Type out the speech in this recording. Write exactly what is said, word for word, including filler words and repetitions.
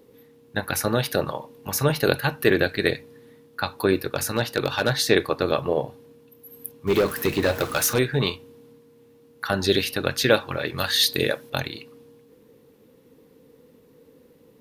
なんかその人の、もうその人が立ってるだけでかっこいいとか、その人が話してることがもう魅力的だとか、そういうふうに感じる人がちらほらいまして、やっぱり